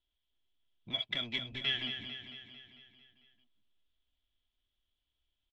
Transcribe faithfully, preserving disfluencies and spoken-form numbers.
محكم جدا.